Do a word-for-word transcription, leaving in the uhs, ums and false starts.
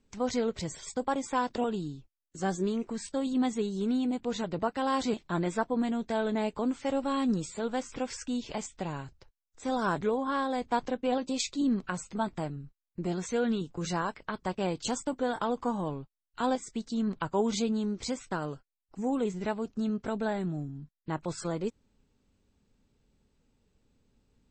Tvořil přes sto padesát rolí. Za zmínku stojí mezi jinými pořad Bakaláři a nezapomenutelné konferování silvestrovských estrád. Celá dlouhá léta trpěl těžkým astmatem. Byl silný kuřák a také často pil alkohol, ale s pitím a kouřením přestal, kvůli zdravotním problémům. Naposledy